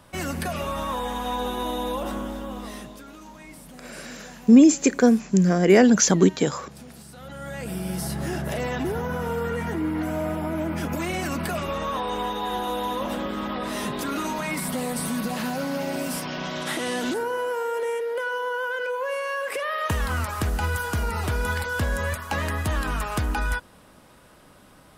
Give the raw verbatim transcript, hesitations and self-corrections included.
Мистика на реальных событиях.